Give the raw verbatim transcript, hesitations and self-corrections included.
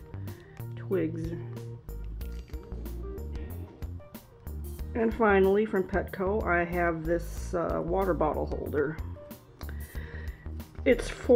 twigs. And finally, from Petco, I have this uh, water bottle holder. It's for